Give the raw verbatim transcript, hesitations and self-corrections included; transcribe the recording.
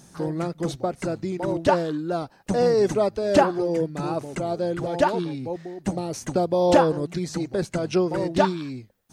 con l'acqua sparsa di Nutella. Ehi fratello, ma fratello a chi? Ma sta buono, ti si pesta giovedì.